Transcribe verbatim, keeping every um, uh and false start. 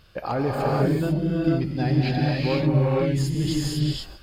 Alle Verbündeten, die mit Nein stimmen wollen, dies nicht.